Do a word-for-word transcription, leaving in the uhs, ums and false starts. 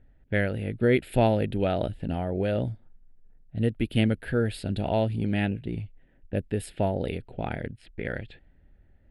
Verily, a great folly dwelleth in our will, and it became a curse unto all humanity that this folly acquired spirit.